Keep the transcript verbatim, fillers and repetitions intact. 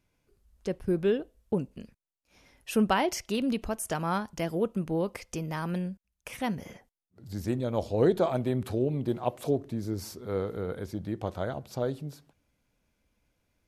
Der Pöbel unten. Schon bald geben die Potsdamer der Roten Burg den Namen Kreml. Sie sehen ja noch heute an dem Turm den Abdruck dieses äh, S E D-Parteiabzeichens.